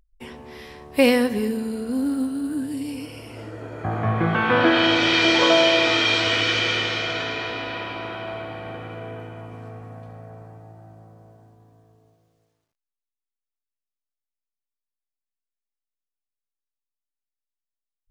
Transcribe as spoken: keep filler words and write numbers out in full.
Review.